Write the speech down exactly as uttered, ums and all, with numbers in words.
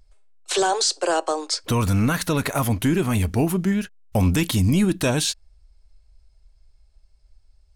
Vlaams-Brabant. Door de nachtelijke avonturen van je bovenbuur ontdek je nieuwe thuis